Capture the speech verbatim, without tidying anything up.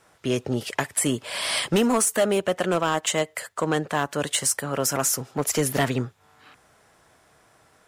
pietních akcí. Mým hostem je Petr Nováček, komentátor Českého rozhlasu. Moc tě zdravím.